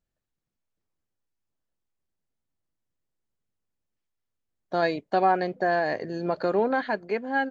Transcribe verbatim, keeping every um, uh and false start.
طيب طبعا انت المكرونة هتجيبها